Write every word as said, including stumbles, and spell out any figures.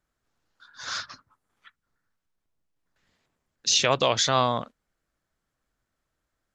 小岛上